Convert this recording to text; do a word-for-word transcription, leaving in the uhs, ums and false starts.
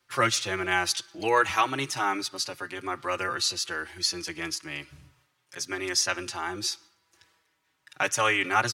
approached him and asked, "Lord, how many times must I forgive my brother or sister who sins against me? As many as seven times? I tell you, not as